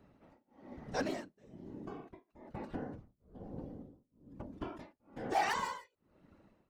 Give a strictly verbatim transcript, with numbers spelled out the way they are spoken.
Caliente.